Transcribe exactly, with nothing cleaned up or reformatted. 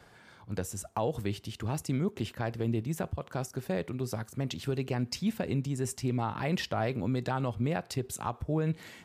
Und das ist auch wichtig. Du hast die Möglichkeit, wenn dir dieser Podcast gefällt und du sagst, Mensch, ich würde gern tiefer in dieses Thema einsteigen und mir da noch mehr Tipps abholen,